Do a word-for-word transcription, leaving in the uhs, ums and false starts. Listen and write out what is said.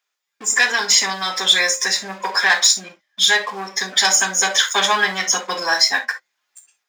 Zgadzam się na to, że jesteśmy pokraczni, rzekł tymczasem zatrwożony nieco Podlasiak.